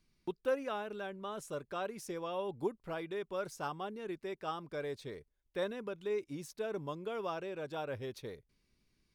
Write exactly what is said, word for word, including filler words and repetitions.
ઉત્તરી આયર્લેન્ડમાં સરકારી સેવાઓ ગુડ ફ્રાઇડે પર સામાન્ય રીતે કામ કરે છે, તેને બદલે ઇસ્ટર મંગળવારે રજા રહે છે.